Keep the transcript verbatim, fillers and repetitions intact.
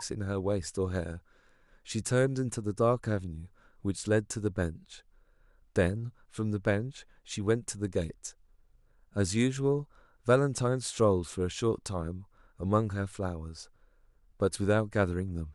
locks in her waist or hair. She turned into the dark avenue which led to the bench. Then, from the bench, she went to the gate. As usual, Valentine strolled for a short time among her flowers, but without gathering them.